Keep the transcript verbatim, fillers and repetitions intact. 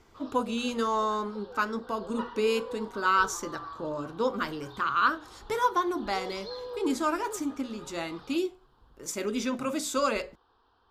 un pochino, fanno un po' gruppetto in classe, d'accordo, ma è l'età, però vanno bene, quindi sono ragazze intelligenti. Se lo dice un professore